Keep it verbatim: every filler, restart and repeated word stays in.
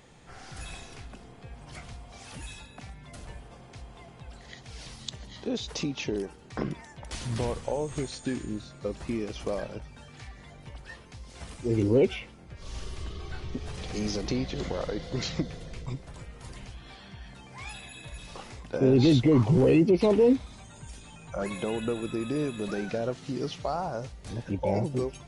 This teacher bought all his students a P S five. Is he rich? He's a teacher, right? Did he get good grades or something? I don't know what they did, but they got a P S five. All of them.